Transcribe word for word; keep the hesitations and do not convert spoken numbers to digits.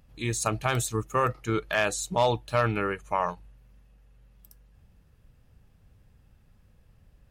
is sometimes referred to as small ternary farm.